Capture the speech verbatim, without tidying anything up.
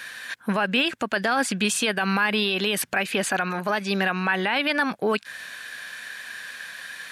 В обеих попадалась беседа Марии Ли с профессором Владимиром Малявиным о